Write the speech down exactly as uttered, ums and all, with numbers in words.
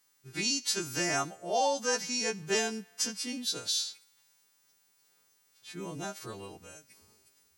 be to them all that he had been to Jesus. Chew on that for a little bit.